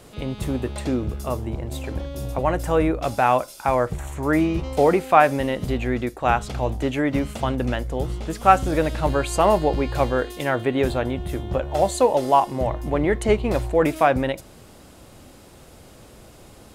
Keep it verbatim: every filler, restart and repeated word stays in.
into the tube of the instrument. I want to tell you about our free forty-five minute didgeridoo class called Didgeridoo Fundamentals. This class is going to cover some of what we cover in our videos on YouTube, but also a lot more. When you're taking a forty-five minute